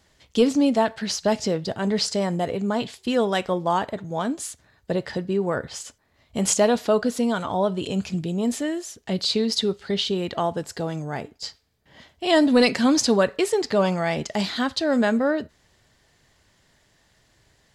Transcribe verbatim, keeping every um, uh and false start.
gives me that perspective to understand that it might feel like a lot at once, but it could be worse. Instead of focusing on all of the inconveniences, I choose to appreciate all that's going right. And when it comes to what isn't going right, I have to remember